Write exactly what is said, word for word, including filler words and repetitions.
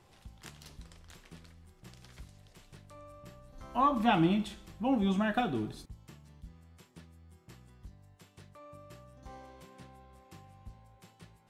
Obviamente, vão vir os marcadores.